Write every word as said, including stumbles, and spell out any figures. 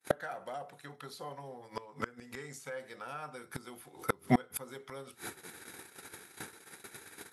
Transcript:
acabar porque o pessoal não, não ninguém segue nada, quer dizer, fazer planos